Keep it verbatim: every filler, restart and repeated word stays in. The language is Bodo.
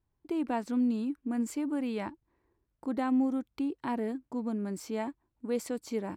दैबाज्रुमनि मोनसे बोरिया कुडामुरुट्टी आरो गुबुन मोनसेया वेच'चिरा।